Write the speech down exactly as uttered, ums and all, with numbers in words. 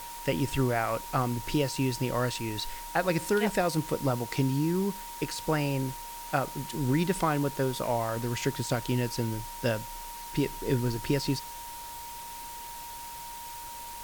that you threw out, um, the P S Us and the R S Us, at like a thirty thousand yeah. foot level, can you explain, uh, redefine what those are, the restricted stock units and the, the P, it was a P S Us?